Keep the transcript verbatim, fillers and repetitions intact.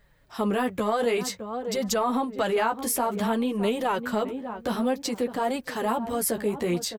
हमरा डर अछि जे जँ हम पर्याप्त सावधानी नहि राखब तऽ हमर चित्रकारी खराब भऽ सकैत अछि।